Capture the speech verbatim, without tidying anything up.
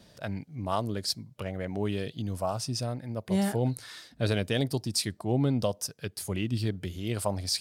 En maandelijks brengen wij mooie innovaties aan in dat platform. Ja. En we zijn uiteindelijk tot iets gekomen dat het volledige beheer van geschreven